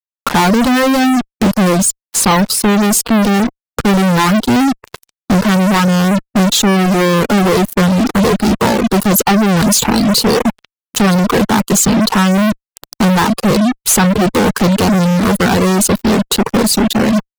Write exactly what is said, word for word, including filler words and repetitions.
crowded area because self-service can be pretty wonky. You kind of want to make sure you're away from other people because everyone's trying to join the group at the same time, and that could, some people could get in over others if you're too close to each other.